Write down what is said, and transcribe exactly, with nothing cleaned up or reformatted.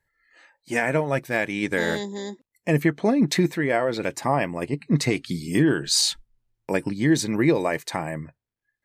Yeah, I don't like that either. Mm-hmm. And if you're playing two, three hours at a time, like, it can take years. Like, years in real life time.